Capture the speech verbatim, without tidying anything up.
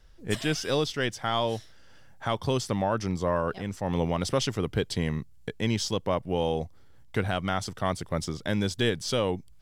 It just illustrates how how close the margins are yep. in Formula One, especially for the pit team. Any slip up will could have massive consequences, and this did. So